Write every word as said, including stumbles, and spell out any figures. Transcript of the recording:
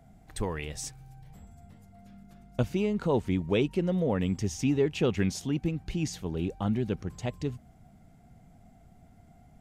victorious. Afia and Kofi wake in the morning to see their children sleeping peacefully under the protective